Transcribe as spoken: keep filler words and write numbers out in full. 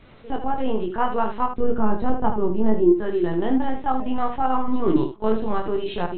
Se poate indica doar faptul că aceasta provine din țările membre sau din afara Uniunii. Consumatorii și